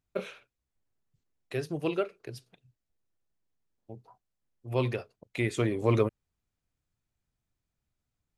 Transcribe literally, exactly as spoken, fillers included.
كان اسمه فولجر، كان اسمه فولجا. اوكي سوري، فولجا.